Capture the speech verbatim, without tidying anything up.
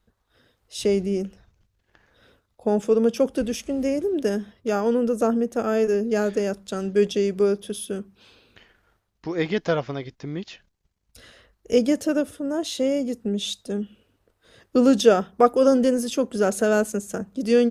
Şey değil. Konforuma çok da düşkün değilim de. Ya onun da zahmeti ayrı. Yerde yatacaksın. Böceği, börtüsü. Bu Ege tarafına gittin mi hiç? Ege tarafına şeye gitmiştim. Ilıca. Bak oranın denizi çok güzel. Seversin sen. Gidiyorsun